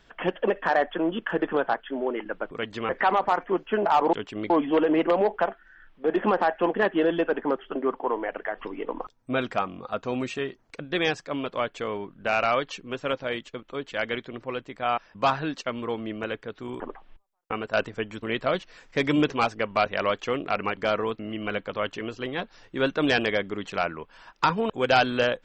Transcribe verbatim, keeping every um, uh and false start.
ከጥንካሬያችን እንጂ ከድክመታችን መሆን የለበትም። ደካማ ፓርቲዎችን አብሮ ይዞ ለመሄድ መሞከር በድክመታቸው ምክንያት የበለጠ ድክመት ውስጥ እንዲወድቁ ነው የሚያደርጋቸው ብዬ ነው ማለት። መልካም አቶ ሙሼ ቅድም ያስቀመጧቸው ዳራዎች መሰረታዊ ጭብጦች የአገሪቱን ፖለቲካ ባህል ጨምሮ የሚመለከቱ ዓመታት የፈጁት ሁኔታዎች ከግምት ማስገባት ያሏቸውን አድማጭ ጋሮት የሚመለከቷቸው ይመስለኛል። ይበልጥም ሊያነጋግሩ ይችላሉ። አሁን ወዳለ